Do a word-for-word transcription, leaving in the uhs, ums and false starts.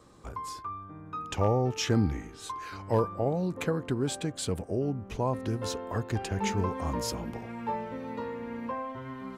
Tall chimneys are all characteristics of Old Plovdiv's architectural ensemble.